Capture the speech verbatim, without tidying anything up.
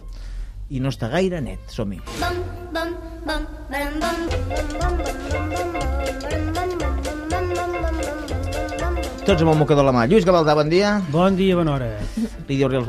I no està gaire net. Som-hi. Tots amb el mocador a la mà. Lluís Gavaldà, bon dia. Bon dia, bona hora. Lídia Oriols,